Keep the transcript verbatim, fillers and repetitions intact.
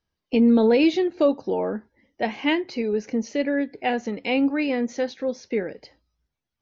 In Malaysian folklore, the hantu is considered as an angry ancestral spirit.